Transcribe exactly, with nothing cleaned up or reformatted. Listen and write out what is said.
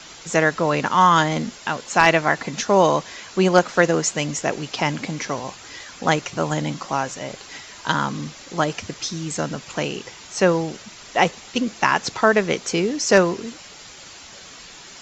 that are going on outside of our control, we look for those things that we can control, like the linen closet, um, like the peas on the plate. So I think that's part of it too. So